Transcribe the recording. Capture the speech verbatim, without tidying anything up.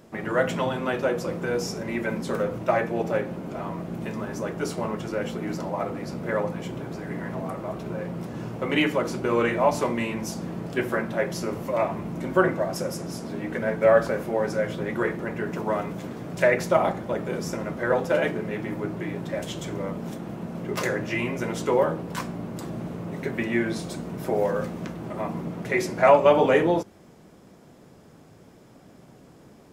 Directional inlay types like this, and even sort of dipole type um, inlays like this one, which is actually used in a lot of these apparel initiatives that you're hearing a lot about today. But media flexibility also means different types of um, converting processes. So you can, the ArcSight four is actually a great printer to run tag stock like this, and an apparel tag that maybe would be attached to a, to a pair of jeans in a store. It could be used for um, case and pallet level labels.